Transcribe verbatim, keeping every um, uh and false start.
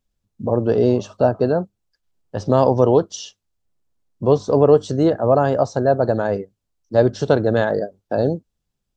برضو ايه شفتها كده، اسمها اوفر واتش. بص اوفر واتش دي عباره عن، هي اصلا لعبه جماعيه، لعبه شوتر جماعي يعني، فاهم؟